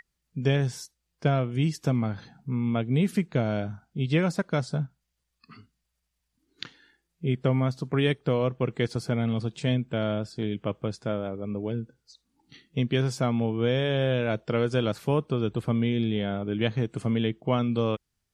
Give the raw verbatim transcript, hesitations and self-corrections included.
de esta vista mag- magnífica y llegas a casa y tomas tu proyector, porque estos eran los ochentas y el papá está dando vueltas. Y empiezas a mover a través de las fotos de tu familia, del viaje de tu familia, y cuando